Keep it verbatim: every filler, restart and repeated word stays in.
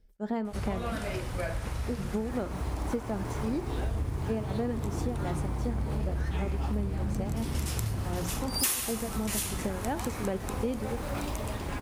vraiment calme. Boum, c'est sorti. Et elle a même réussi à la sortir lors de son anniversaire, euh, sans complètement d'accepter parce que bah, elle faisait de